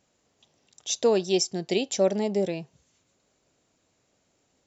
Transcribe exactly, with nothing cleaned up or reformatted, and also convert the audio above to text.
что есть внутри черной дыры